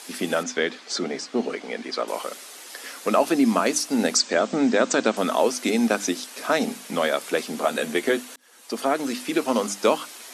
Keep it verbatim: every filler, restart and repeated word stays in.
die Finanzwelt zunächst beruhigen in dieser Woche. Und auch wenn die meisten Experten derzeit davon ausgehen, dass sich kein neuer Flächenbrand entwickelt, so fragen sich viele von uns doch,